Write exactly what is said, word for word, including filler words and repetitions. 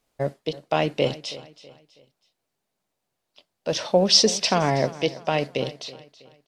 bit by bit. But horses tire bit by bit.